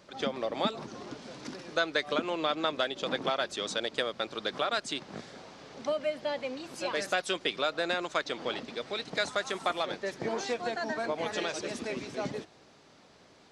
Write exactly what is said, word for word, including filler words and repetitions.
Ce om normal, dăm decla- nu n-am dat nicio declarație, o să ne cheme pentru declarații. Vă veți da demisia? Păi stați un pic, la D N A nu facem politică, politica se face în Parlament. Vă mulțumesc.